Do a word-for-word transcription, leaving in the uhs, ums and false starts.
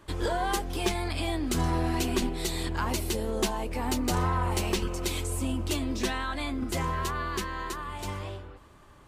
Looking in mine, I feel like I might sink and drown and die.